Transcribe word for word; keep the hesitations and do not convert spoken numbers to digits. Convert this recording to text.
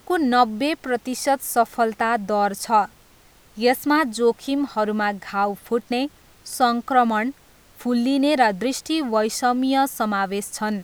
को नब्बे प्रतिशत सफलता दर छ। यसमा जोखिमहरूमा घाउ फुट्ने, सङ्क्रमण, फुल्लिने र दृष्टिवैषम्य समावेश छन्।